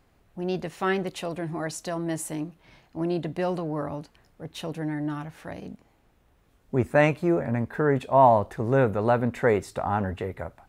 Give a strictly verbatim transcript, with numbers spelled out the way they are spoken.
We need to find the children who are still missing, and we need to build a world where children are not afraid. We thank you and encourage all to live the eleven traits to honor Jacob.